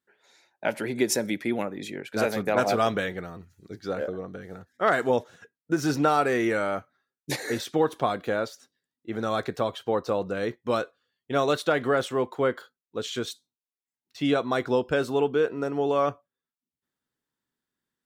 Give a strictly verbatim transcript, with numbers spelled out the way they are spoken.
after he gets M V P one of these years. Because I think what, that's happen. what I'm banking on. Exactly yeah. what I'm banking on. All right. Well, this is not a uh, a sports podcast, even though I could talk sports all day. But, you know, let's digress real quick. Let's just tee up Mike Lopez a little bit, and then we'll uh,